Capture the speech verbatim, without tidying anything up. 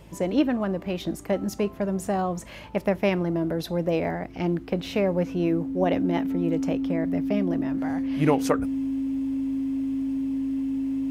And even when the patients couldn't speak for themselves, if their family members were there and could share with you what it meant for you to take care of their family member. You don't start to